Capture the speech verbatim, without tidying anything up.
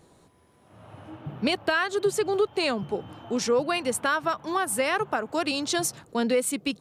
Metade do segundo tempo. O jogo ainda estava um a zero para o Corinthians, quando esse pequeno